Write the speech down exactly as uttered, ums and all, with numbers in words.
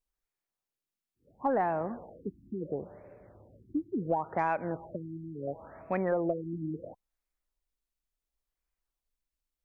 Hello, it's Phoebe. You can walk out in the sun when you're alone.